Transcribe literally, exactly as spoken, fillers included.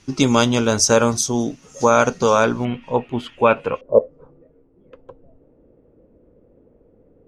Ese último año lanzaron su cuarto álbum, Opus cuatro, Op.